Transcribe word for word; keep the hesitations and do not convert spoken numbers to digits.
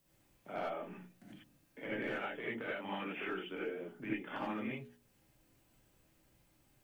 Um, and, and I think that monitors the, the economy.